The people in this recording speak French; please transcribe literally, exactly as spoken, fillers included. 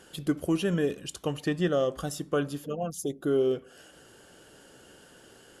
type de projet, mais je- comme je t'ai dit, la principale différence, c'est que